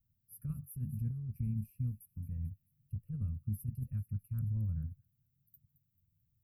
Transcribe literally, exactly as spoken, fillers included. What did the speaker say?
Scott sent General James Shields' brigade to Pillow, who sent it after Cadwalader.